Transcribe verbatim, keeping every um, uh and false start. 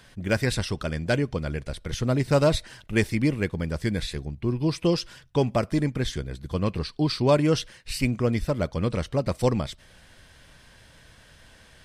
Gracias a su calendario con alertas personalizadas, recibir recomendaciones según tus gustos, compartir impresiones con otros usuarios, sincronizarla con otras plataformas